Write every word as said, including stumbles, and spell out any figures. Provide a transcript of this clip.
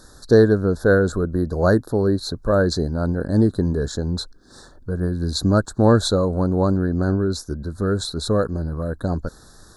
state of affairs would be delightfully surprising under any conditions, but it is much more so when one remembers the diverse assortment of our company.